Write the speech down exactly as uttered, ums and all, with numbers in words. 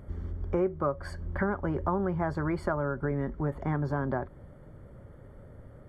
AbeBooks currently only has a reseller agreement with Amazon dot com.